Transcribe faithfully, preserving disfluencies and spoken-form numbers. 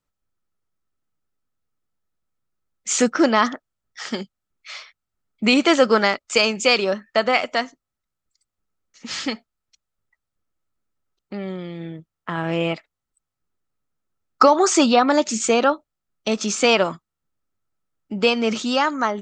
Sukuna. Dijiste Sukuna. Sí, en serio. ¿Estás, estás... Mm, a ver. ¿Cómo se llama el hechicero? Hechicero de energía